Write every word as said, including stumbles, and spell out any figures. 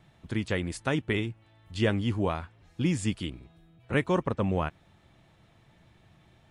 Putri Chinese Taipei, Jiang Yihua, Li Ziqing. Rekor pertemuan